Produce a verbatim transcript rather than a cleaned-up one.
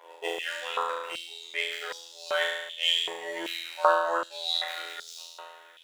Cardboard boxes.